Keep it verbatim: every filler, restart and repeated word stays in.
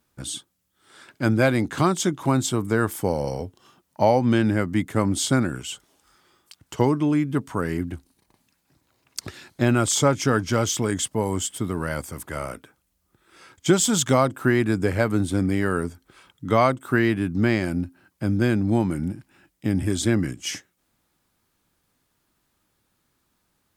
and that in consequence of their fall, all men have become sinners, totally depraved, and as such are justly exposed to the wrath of God. Just as God created the heavens and the earth, God created man and then woman in his image.